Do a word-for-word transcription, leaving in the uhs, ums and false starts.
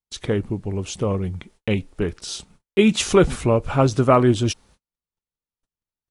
It's capable of storing eight bits. Each flip-flop has the values as